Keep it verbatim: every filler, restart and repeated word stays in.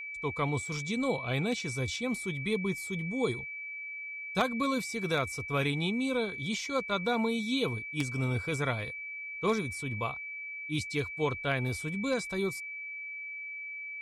что кому суждено, а иначе зачем судьбе быть судьбою? Так было всегда от сотворения мира, еще от Адама и Евы, изгнанных из рая. Тоже ведь судьба. И с тех пор тайной судьбы остается